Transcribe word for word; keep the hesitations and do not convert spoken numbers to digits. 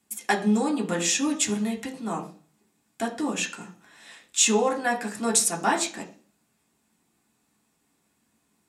Есть одно небольшое черное пятно. Татошка. Черная, как ночь, собачка